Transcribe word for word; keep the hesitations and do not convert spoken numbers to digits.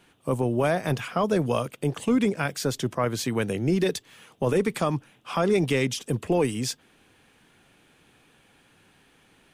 over where and how they work, including access to privacy when they need it, while they become highly engaged employees